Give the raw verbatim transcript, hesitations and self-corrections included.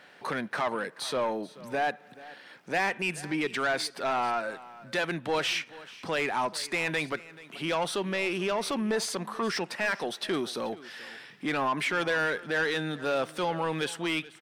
couldn't cover it. So that that needs to be addressed. Uh, Devin Bush played outstanding, but he also may he also missed some crucial tackles too. So, you know, I'm sure they're they're in the film room this week